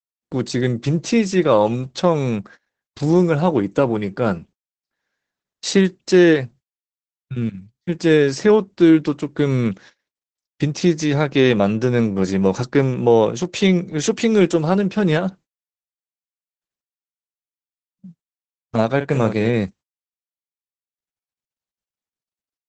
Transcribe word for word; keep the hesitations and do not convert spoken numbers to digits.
또 지금 빈티지가 엄청 부흥을 하고 있다 보니까 실제 음 실제 새 옷들도 쪼끔 빈티지하게 만드는 거지 뭐 가끔 뭐 쇼핑 쇼핑을 좀 하는 편이야? 아 깔끔하게.